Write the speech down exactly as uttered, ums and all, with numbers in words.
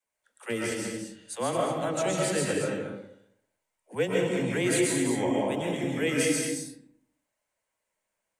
crazy. So I'm, I'm trying to say that when you embrace who you are, when you embrace